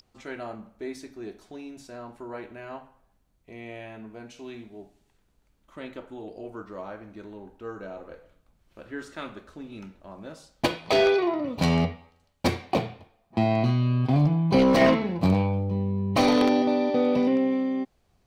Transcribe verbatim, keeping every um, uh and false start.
trade on basically a clean sound for right now, and eventually we'll crank up a little overdrive and get a little dirt out of it. But here's kind of the clean on this.